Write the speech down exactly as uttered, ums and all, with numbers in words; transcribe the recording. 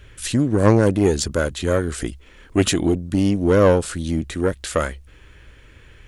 few wrong ideas about geography, which it would be well for you to rectify.